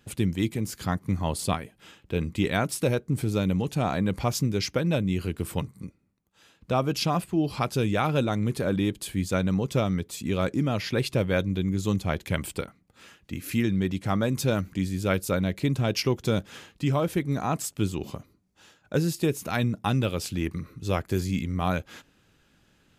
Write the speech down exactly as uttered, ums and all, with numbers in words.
auf dem Weg ins Krankenhaus sei, denn die Ärzte hätten für seine Mutter eine passende Spenderniere gefunden. David Schafbuch hatte jahrelang miterlebt, wie seine Mutter mit ihrer immer schlechter werdenden Gesundheit kämpfte. Die vielen Medikamente, die sie seit seiner Kindheit schluckte, die häufigen Arztbesuche. Es ist jetzt ein anderes Leben, sagte sie ihm mal.